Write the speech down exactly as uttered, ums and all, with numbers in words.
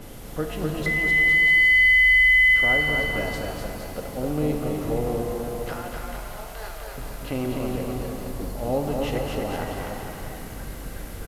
Purchase. Tried his best, but only control came in. All the chicks laughed.